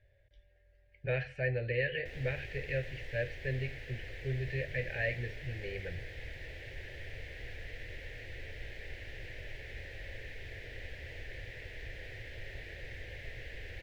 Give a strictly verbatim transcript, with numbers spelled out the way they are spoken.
Nach seiner Lehre machte er sich selbstständig und gründete ein eigenes Unternehmen.